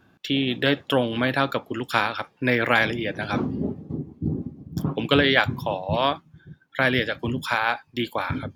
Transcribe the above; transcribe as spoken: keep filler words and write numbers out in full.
ที่ได้ตรงไม่เท่ากับคุณลูกค้าครับในรายละเอียดนะครับผมก็เลยอยากขอรายละเอียดจากคุณลูกค้าดีกว่าครับ